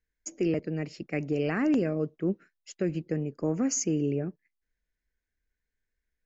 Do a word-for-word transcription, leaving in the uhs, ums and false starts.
έστειλε τον αρχικαγκελάριό του στο γειτονικό βασίλειο